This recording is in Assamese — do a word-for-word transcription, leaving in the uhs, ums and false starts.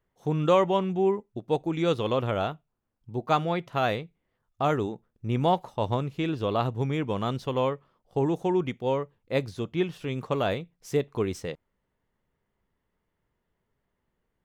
সুন্দৰবনবোৰ উপকূলীয় জলধাৰা, বোকাময় ঠাই আৰু নিমখ-সহনশীল জলাহভূমিৰ বনাঞ্চলৰ সৰু সৰু দ্বীপৰ এক জটিল শৃংখলাই ছেদ কৰিছে।